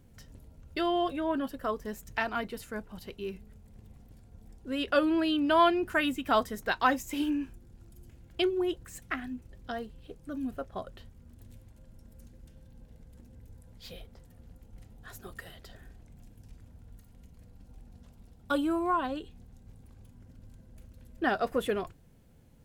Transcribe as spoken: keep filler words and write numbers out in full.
You're, you're not a cultist, and I just threw a pot at you. The only non-crazy cultist that I've seen in weeks, and I hit them with a pot. Shit. That's not good. Are you alright? No, of course you're not.